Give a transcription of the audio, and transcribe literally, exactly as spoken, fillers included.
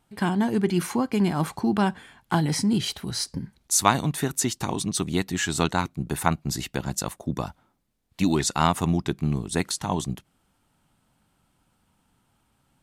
Amerikaner über die Vorgänge auf Kuba alles nicht wussten. zweiundvierzigtausend sowjetische Soldaten befanden sich bereits auf Kuba. Die U S A vermuteten nur sechstausend.